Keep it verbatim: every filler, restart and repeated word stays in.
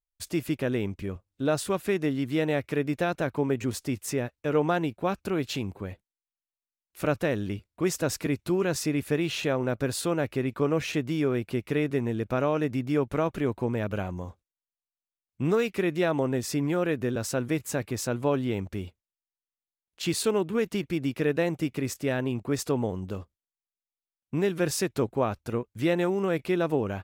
giustifica l'empio, la sua fede gli viene accreditata come giustizia, Romani quattro e cinque. Fratelli, questa scrittura si riferisce a una persona che riconosce Dio e che crede nelle parole di Dio proprio come Abramo. Noi crediamo nel Signore della salvezza che salvò gli empi. Ci sono due tipi di credenti cristiani in questo mondo. Nel versetto quattro, viene uno e che lavora,